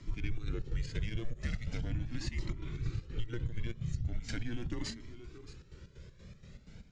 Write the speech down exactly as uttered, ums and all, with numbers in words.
Lo queremos de la comisaría de la mujer que estaba en los besitos y la comisaría de la tercera.